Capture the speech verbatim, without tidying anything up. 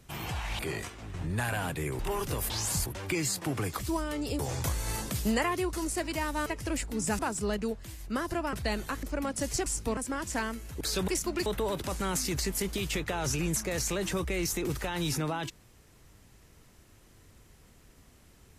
Na rádiu Portovec Kiss Public. Aktuální info. Na rádiu Kom se vydává tak trošku za z ledu. Má pro vás tém a informace třeba sport zmácá. V sobotu od patnáct třicet čeká zlínské sledge hokejisty utkání z Nováčka.